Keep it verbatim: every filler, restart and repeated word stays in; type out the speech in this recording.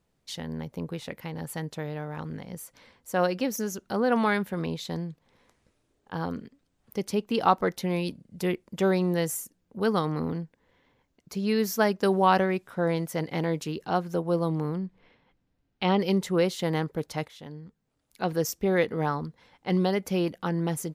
I think we should kind of center it around this. So it gives us a little more information um, to take the opportunity d- during this willow moon to use like the watery currents and energy of the willow moon and intuition and protection of the spirit realm and meditate on messages